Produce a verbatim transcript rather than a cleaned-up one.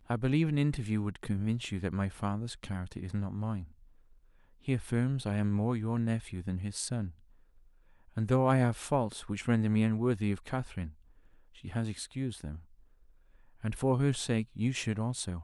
I believe an interview would convince you that my father's character is not mine. He affirms I am more your nephew than his son, and though I have faults which render me unworthy of Catherine, she has excused them, and for her sake you should also.